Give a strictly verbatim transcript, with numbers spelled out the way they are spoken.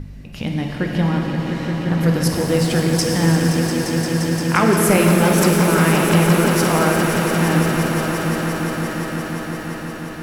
in the curriculum for the school district. Um, I would say most of my efforts are um,